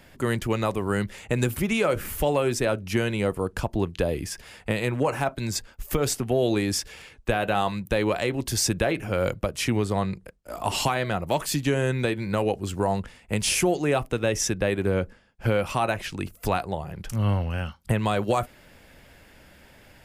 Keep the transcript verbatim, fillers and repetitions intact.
into another room, and the video follows our journey over a couple of days. And, and what happens first of all is that um, they were able to sedate her, but she was on a high amount of oxygen. They didn't know what was wrong, and shortly after they sedated her, her heart actually flatlined. Oh wow! And my wife